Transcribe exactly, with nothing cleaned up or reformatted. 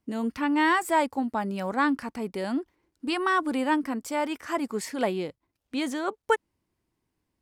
नोंथाङा जाय कम्पानीयाव रां खाथायदों, बे माबोरै रांखान्थियारि खारिखौ सोलायो, बेयो जोबोद